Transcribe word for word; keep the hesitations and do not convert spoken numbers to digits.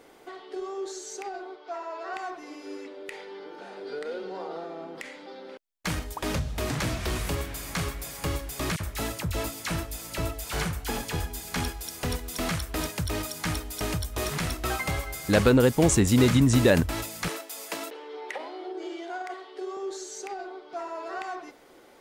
Tout seul paradis, lève-moi. La bonne réponse est Zinedine Zidane.